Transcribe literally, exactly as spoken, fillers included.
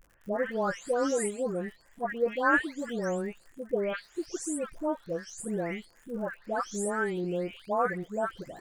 That is why so many women have the advantage of knowing that they are physically repulsive to men who have just knowingly made ardent love to them.